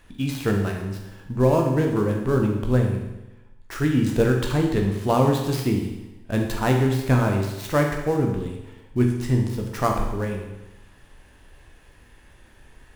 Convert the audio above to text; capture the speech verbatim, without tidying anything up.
Eastern lands, broad river and burning plain, trees that are Titan, flowers to see, and tiger skies striped horribly with tints of tropic rain.